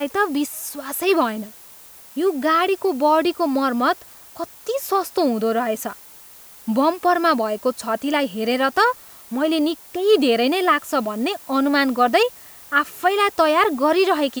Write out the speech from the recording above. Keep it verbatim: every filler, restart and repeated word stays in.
त विश्वासै भएन। यो गाडीको बडीको मर्मत कति सस्तो हुँदो रहेछ। बम्परमा भएको क्षतिलाई हेरेर त मैले निकै धेरै नै लाग्छ भन्ने अनुमान गर्दै आफैलाई तयार गरिरहेकी